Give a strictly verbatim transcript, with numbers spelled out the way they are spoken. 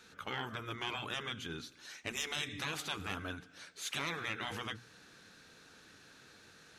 carved in the metal images, and he made dust of them and scattered it over the